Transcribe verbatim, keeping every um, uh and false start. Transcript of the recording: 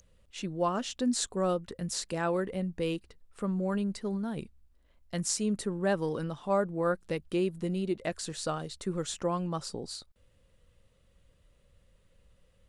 She washed and scrubbed and scoured and baked from morning till night, and seemed to revel in the hard work that gave the needed exercise to her strong muscles.